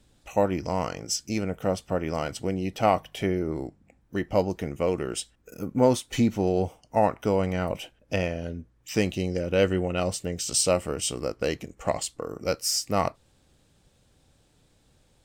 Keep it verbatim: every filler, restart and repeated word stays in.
party lines, even across party lines. When you talk to Republican voters, most people aren't going out and thinking that everyone else needs to suffer so that they can prosper. That's not